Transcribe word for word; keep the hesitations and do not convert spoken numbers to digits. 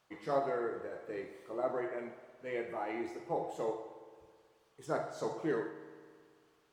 each other, that they collaborate, and they advise the Pope. So it's not so clear